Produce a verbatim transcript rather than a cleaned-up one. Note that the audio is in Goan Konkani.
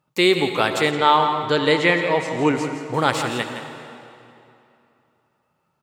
ते बुकाचें नांव द लेजंड ऑफ वुल्फ म्हूण आशिल्लें.